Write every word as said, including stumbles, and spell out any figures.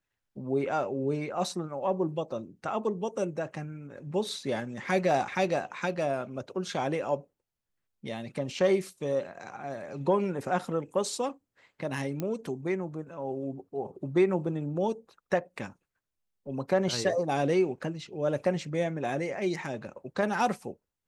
و- واصلا وابو البطل ده، ابو البطل ده كان بص يعني حاجه حاجه حاجه ما تقولش عليه اب. يعني كان شايف آه، جون في اخر القصه كان هيموت، وبينه وبين وبينه وبين الموت تكه، وما كانش ايوه. سائل عليه، وكانش ولا كانش بيعمل عليه اي حاجه، وكان عارفه.